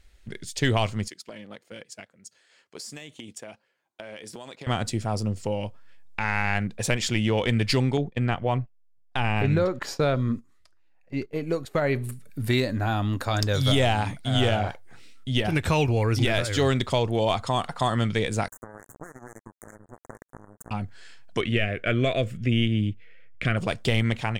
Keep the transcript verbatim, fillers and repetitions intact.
it's too hard for me to explain in like thirty seconds. But Snake Eater uh, is the one that came out in two thousand four, and essentially you're in the jungle in that one. And it looks um, it, it looks very Vietnam kind of. Yeah, um, yeah, uh, yeah. In the Cold War, isn't yeah, it? Yeah, it's during the Cold War. I can't I can't remember the exact time, but yeah, a lot of the kind of like game mechanics